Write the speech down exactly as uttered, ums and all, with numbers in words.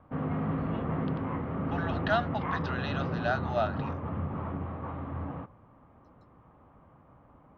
por los campos petroleros del Lago Agrio.